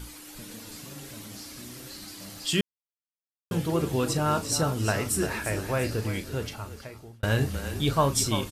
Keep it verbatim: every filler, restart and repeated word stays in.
更多的国家向来自海外的旅客敞开国门，一号起